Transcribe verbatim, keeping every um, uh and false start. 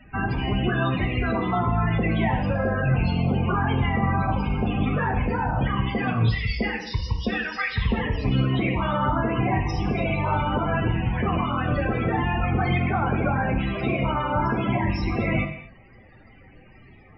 We'll take the heart together right now. Let's go. Yes, Generation X. Keep on, yes, keep on. Come on, just battle when you got right. Keep on, yes, you can.